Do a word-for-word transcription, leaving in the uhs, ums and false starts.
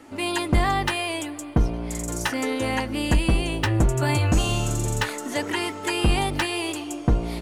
Тебе не доверюсь, c'est la vie. Пойми, закрытые двери